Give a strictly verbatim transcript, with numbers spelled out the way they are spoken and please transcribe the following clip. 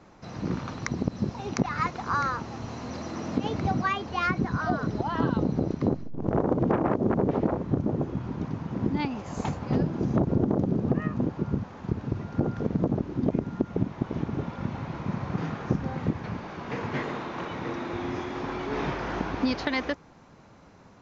Take that off. Take the white dad off. Oh, wow. Nice. Can you turn it this way?